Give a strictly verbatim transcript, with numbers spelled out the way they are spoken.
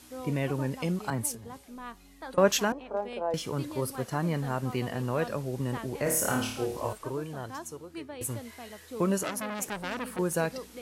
Die Meldungen im Einzelnen. Deutschland, Frankreich und Großbritannien haben den erneut erhobenen U S-Anspruch auf Grönland zurückgewiesen. Bundesaußenminister Wadefuhl sagt,